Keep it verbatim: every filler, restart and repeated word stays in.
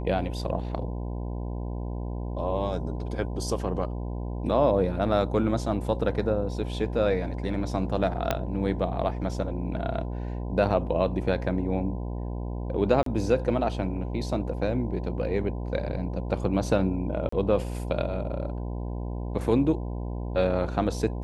يعني بصراحة. اه ده انت بتحب السفر بقى. اه يعني انا كل مثلا فترة كده صيف شتاء يعني تلاقيني مثلا طالع آه، نويبع، راح مثلا آه، دهب واقضي فيها كام يوم. ودهب بالذات كمان عشان رخيصة، انت فاهم بتبقى ايه بت... انت بتاخد مثلا اوضة في آه، في فندق آه، خمس ست